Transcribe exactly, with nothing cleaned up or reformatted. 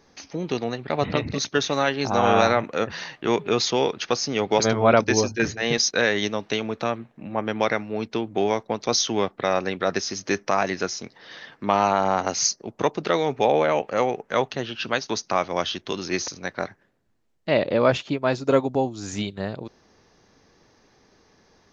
fundo, eu não lembrava tanto dos personagens, não. Eu, Ah, era, eu, eu sou, tipo assim, eu gosto memória muito desses boa. desenhos é, e não tenho muita, uma memória muito boa quanto a sua, pra lembrar desses detalhes, assim. Mas o próprio Dragon Ball é, o- é, o, é o que a gente mais gostava, eu acho, de todos esses, né, cara? É, eu acho que mais o Dragon Ball Z, né? O